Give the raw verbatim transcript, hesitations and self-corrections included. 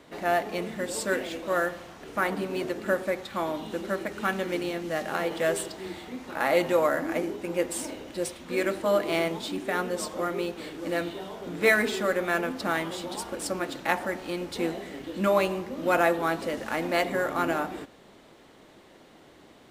In her search for finding me the perfect home, the perfect condominium that I just, I adore. I think it's just beautiful, and she found this for me in a very short amount of time. She just put so much effort into knowing what I wanted. I met her on a